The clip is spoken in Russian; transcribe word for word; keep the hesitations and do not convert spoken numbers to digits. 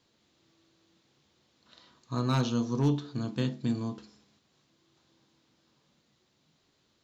Она же врут на пять минут.